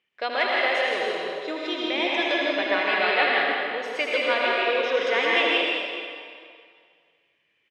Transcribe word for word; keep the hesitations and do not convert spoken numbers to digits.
कमर कस लो, क्योंकि मैं जो तुम्हें बताने वाला हूँ उससे तुम्हारे होश उड़ जाएंगे।